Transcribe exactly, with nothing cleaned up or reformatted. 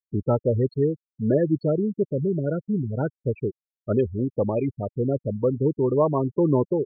પિતા કહે છે, મેં વિચાર્યું કે તમે મારાથી નારાજ થશો અને હું તમારી સાથેના સંબંધો તોડવા માંગતો નહોતો.